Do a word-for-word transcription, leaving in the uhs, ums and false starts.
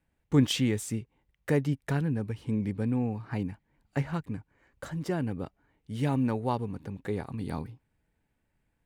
ꯄꯨꯟꯁꯤ ꯑꯁꯤ ꯀꯔꯤ ꯀꯥꯟꯅꯅꯕ ꯍꯤꯡꯂꯤꯕꯅꯣ ꯍꯥꯏꯅ ꯑꯩꯍꯥꯛꯅ ꯈꯟꯖꯥꯟꯅꯕ ꯌꯥꯝꯅ ꯋꯥꯕ ꯃꯇꯝ ꯀꯌꯥ ꯑꯃ ꯌꯥꯎꯏ ꯫